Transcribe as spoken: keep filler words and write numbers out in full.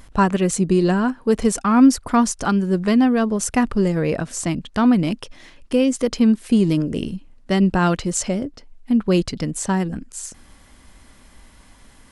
Padre Sibilla, with his arms crossed under the venerable scapulary of Saint Dominic, gazed at him feelingly, then bowed his head and waited in silence.